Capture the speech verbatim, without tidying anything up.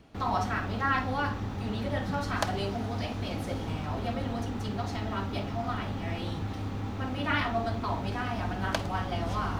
ต่อฉากไม่ได้เพราะว่าอยู่นี้ก็เดินเข้าฉากกันเร็วเพราะว่าตัวเองเปลี่ยนเสร็จแล้วยังไม่รู้ว่าจริงๆต้องใช้เวลาเปลี่ยนเท่าไหร่ไงมันไม่ได้เอามันต่อไม่ได้อะมันนานวันแล้วอะ